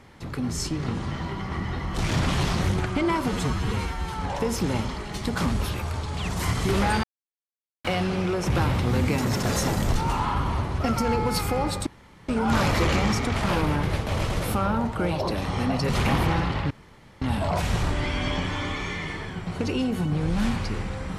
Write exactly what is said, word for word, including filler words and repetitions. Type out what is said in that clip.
To conceal. Inevitably, this led to conflict. Humanity endless battle against itself, until it was forced to unite against a power far greater than it had ever known. But even united,